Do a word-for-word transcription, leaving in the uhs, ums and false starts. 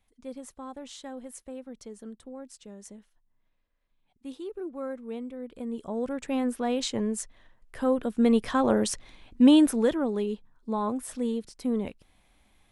did his father show his favoritism towards Joseph. The Hebrew word rendered in the older translations, coat of many colors, means literally long-sleeved tunic.